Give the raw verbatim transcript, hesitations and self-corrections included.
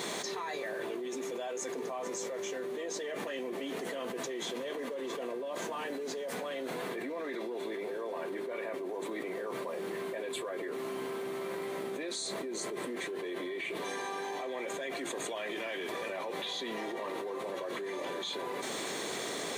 tired. The reason for that is the composite structure. This airplane will beat the competition. Everybody's going to love flying this airplane. If you want to be the world's leading airline, you've got to have the world's leading airplane, and it's right here. This is the future of aviation. I want to thank you for flying United, and I hope to see you on board one of our Dreamliners soon.